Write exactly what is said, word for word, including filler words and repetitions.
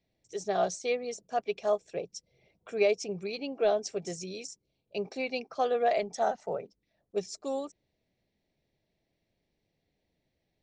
is now a serious public health threat, creating breeding grounds for disease, including cholera and typhoid, with schools